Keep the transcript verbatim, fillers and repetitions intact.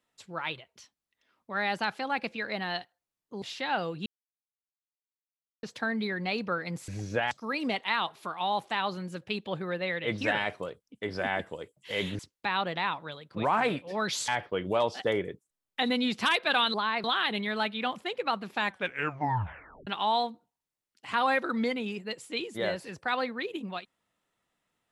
write it. Whereas I feel like if you're in a show, you just turn to your neighbor and exactly. scream it out for all thousands of people who are there to exactly. hear it. Exactly. Exactly. Spout it out really quickly. Right. Or exactly. Well stated. And then you type it on live line and you're like, you don't think about the fact that everyone and all, however many that sees yes. this is probably reading what